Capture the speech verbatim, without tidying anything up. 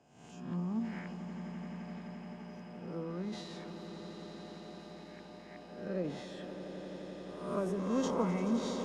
Um, dois, três. Fazer duas correntes.